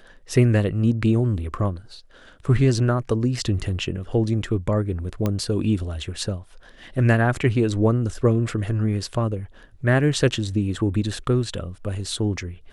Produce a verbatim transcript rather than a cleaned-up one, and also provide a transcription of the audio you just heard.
saying that it need be only a promise, for he has not the least intention of holding to a bargain with one so evil as yourself, and that after he has won the throne from Henry his father, matters such as these will be disposed of by his soldiery,